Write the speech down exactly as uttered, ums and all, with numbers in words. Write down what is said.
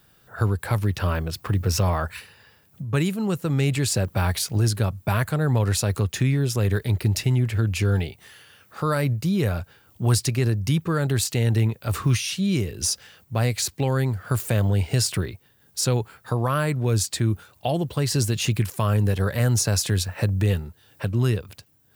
Her recovery time is pretty bizarre. But even with the major setbacks, Liz got back on her motorcycle two years later and continued her journey. Her idea was to get a deeper understanding of who she is by exploring her family history. So her ride was to all the places that she could find that her ancestors had been, had lived.